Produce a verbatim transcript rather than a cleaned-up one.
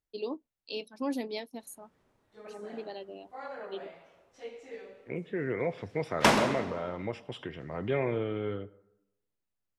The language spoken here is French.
vélo. Et franchement, j'aime bien faire ça. J'aime bien les balades euh, à vélo. Ok, ok, non, franchement, ça a l'air pas mal. Bah, moi, je pense que j'aimerais bien, euh,